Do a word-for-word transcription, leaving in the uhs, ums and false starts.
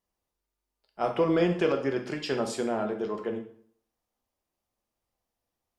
Attualmente è la direttrice nazionale dell'organizzazione